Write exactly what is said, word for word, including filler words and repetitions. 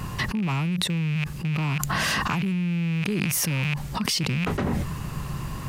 마음이 좀 뭔가 아린 게 있어요. 확실히.